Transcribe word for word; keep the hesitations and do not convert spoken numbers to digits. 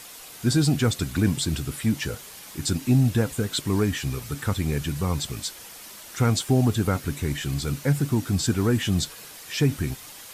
This isn't just a glimpse into the future, it's an in-depth exploration of the cutting-edge advancements, transformative applications and ethical considerations shaping